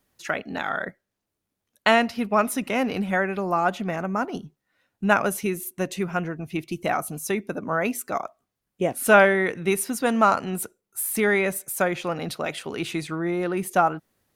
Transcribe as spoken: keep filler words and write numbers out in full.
straight and narrow. And he'd once again inherited a large amount of money. And that was his the two hundred fifty thousand super that Maurice got. Yeah. So this was when Martin's serious social and intellectual issues really started